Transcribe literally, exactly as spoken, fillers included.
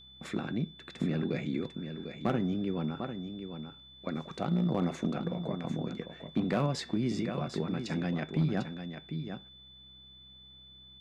fulani tukitumia lugha hiyo, mara nyingi wana mara nyingi wana wanakutana na wanafunga ndoa kwa pamoja. Ingawa siku hizi watu wanachanganya pia